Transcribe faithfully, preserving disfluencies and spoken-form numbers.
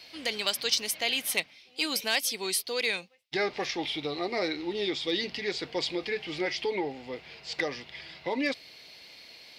дальневосточной столицы и узнать его историю. Я пошел сюда, она, у нее свои интересы, посмотреть, узнать, что нового скажут. А у меня